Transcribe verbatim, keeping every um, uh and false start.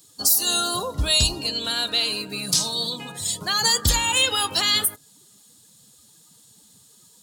to bringing my baby home. Not a day will pass